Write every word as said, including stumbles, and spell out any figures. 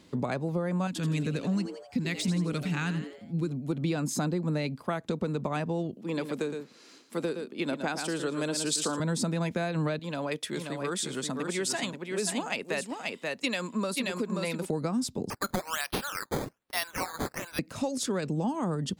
the Bible very much. I mean, the, the only connection they would have had would, would be on Sunday when they cracked open the Bible, you know, for the for the you know pastors or the minister's sermon or something like that, and read you know like two or three verses or something. But you were saying, but you were saying right that right that you know most people couldn't name the four Gospels. And the culture at large